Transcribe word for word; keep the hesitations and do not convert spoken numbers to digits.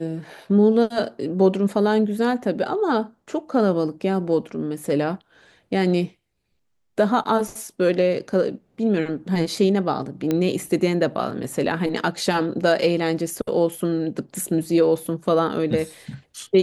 Muğla, Bodrum falan güzel tabii ama çok kalabalık ya Bodrum mesela. Yani daha az böyle kal- bilmiyorum hani şeyine bağlı, bir ne istediğine de bağlı mesela. Hani akşamda eğlencesi olsun, dıptıs müziği olsun falan öyle